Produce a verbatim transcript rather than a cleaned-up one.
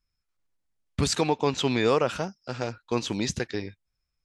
Pues como consumidor, ajá, ajá, consumista que...